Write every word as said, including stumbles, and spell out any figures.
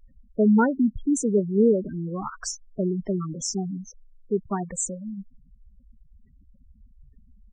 "There might be pieces of wood on the rocks, but nothing on the stones," replied the sailor.